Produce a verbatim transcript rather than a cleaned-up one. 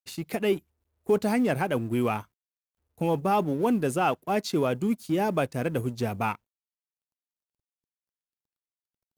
shi kaɗai ko ta hanyar haɗin gwiwa, kuma babu wanda za a ƙwacewa dukiya ba tare da hujja ba.